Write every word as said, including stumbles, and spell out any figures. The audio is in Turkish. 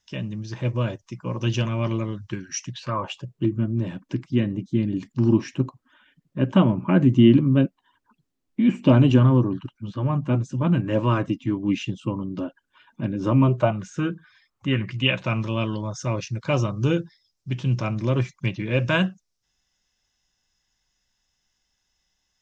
Kendimizi heba ettik. Orada canavarlarla dövüştük, savaştık, bilmem ne yaptık, yendik, yenildik, vuruştuk. E tamam, hadi diyelim ben yüz tane canavar öldürdüm. Zaman tanrısı bana ne vaat ediyor bu işin sonunda? Hani zaman tanrısı diyelim ki diğer tanrılarla olan savaşını kazandı. Bütün tanrılara hükmediyor. E ben